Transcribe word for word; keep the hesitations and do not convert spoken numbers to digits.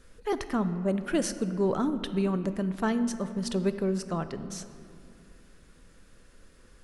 had come when Chris could go out beyond the confines of Mister Wicker's gardens.